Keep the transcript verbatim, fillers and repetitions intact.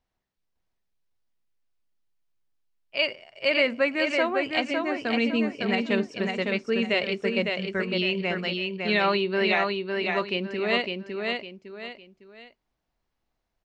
It it is like there's so many I think there's so many things in that show specifically that it's like a deeper meaning than like you know you really got you really got look into it into it into it into it.